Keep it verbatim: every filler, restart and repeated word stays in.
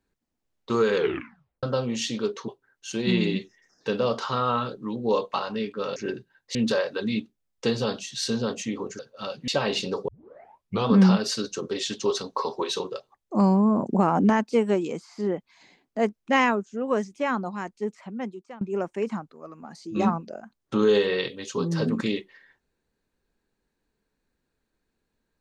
对，相当于是一个图，所以等到他如果把那个是运载能力登上去升上去以后，就呃下一型的火，那么它是准备是做成可回收的。嗯、哦，哇，那这个也是，那那如果是这样的话，这成本就降低了非常多了嘛，是一样的。嗯、对，没错，它就可以。